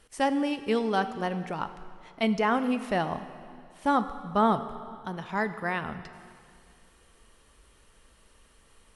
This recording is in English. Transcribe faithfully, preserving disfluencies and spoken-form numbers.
Suddenly, ill luck let him drop, and down he fell, thump, bump, on the hard ground.